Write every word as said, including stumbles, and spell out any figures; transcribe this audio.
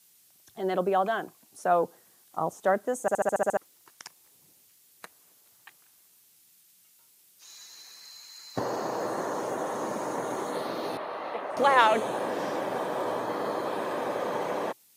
and it'll be all done. So I'll start this. It's loud.